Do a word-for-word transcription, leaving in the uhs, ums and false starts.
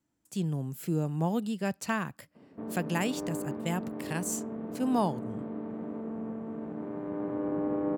Datinum für morgiger Tag, vergleicht das Adverb krass für morgen.